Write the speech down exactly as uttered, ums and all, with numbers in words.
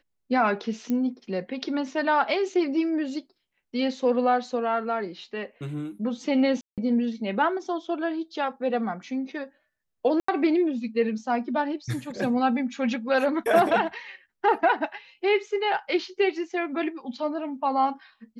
Ya, kesinlikle. Peki, mesela en sevdiğin müzik diye sorular sorarlar ya, işte, Hı hı. bu senin en sevdiğin müzik ne? Ben mesela o sorulara hiç cevap veremem. Çünkü onlar benim müziklerim sanki. Ben hepsini çok seviyorum. Onlar benim çocuklarım. Hepsini eşit derecede seviyorum. Böyle bir utanırım falan.